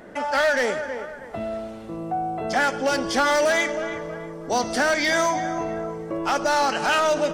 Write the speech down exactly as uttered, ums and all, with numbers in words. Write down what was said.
thirty. Chaplain Charlie will tell you about how the